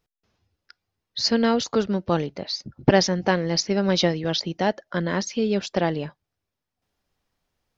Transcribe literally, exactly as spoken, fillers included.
Són aus cosmopolites, presentant la seva major diversitat en Àsia i Austràlia.